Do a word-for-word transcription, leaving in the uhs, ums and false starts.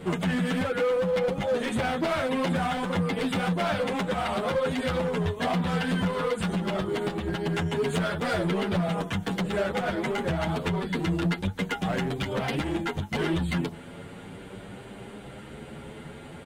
Ìyẹ́dọ̀ ìṣẹ̀gbọ́ ìwúdà ìṣẹ̀gbọ́ ìwúdà oyè ọmọ ìlú oṣù kọ̀wé ìṣẹ̀gbọ́ ìwúdà ìṣẹ̀gbọ́ ìwúdà oyè àyẹ̀wò ayé lóyún.